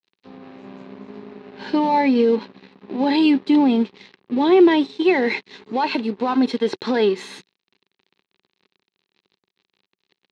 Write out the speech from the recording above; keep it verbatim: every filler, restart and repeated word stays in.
Who are you? What are you doing? Why am I here? Why have you brought me to this place?